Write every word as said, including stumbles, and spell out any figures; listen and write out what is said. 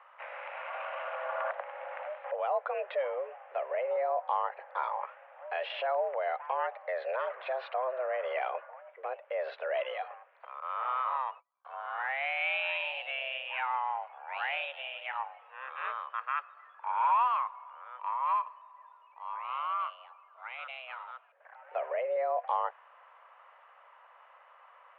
Welcome to the Radio Art Hour, a show where art is not just on the radio, but is the radio. Oh, radio, radio. Uh-huh, uh-huh. Oh, oh, oh, radio. The Radio Art